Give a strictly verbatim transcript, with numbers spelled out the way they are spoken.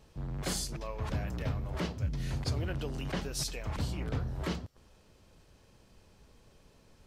slow that down a little bit. So I'm going to delete this down here.